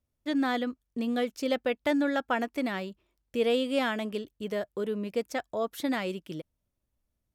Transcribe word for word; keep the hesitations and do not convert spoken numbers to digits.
എന്നിരുന്നാലും, നിങ്ങൾ ചില പെട്ടെന്നുള്ള പണത്തിനായി തിരയുകയാണെങ്കിൽ ഇത് ഒരു മികച്ച ഓപ്ഷനായിരിക്കില്ല.